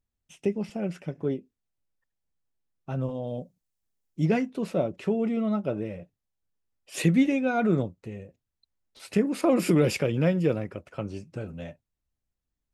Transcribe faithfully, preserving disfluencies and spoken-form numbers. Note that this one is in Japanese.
ステゴサウルスかっこいい。あの、意外とさ、恐竜の中で背びれがあるのって、ステゴサウルスぐらいしかいないんじゃないかって感じだよね。